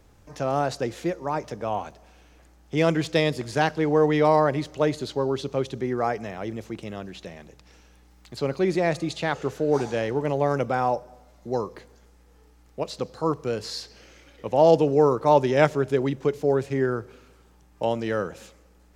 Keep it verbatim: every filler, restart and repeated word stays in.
to us, they fit right to God. He understands exactly where we are, and He's placed us where we're supposed to be right now, even if we can't understand it. And so in Ecclesiastes chapter four today, we're going to learn about work. What's the purpose of all the work, all the effort that we put forth here on the earth?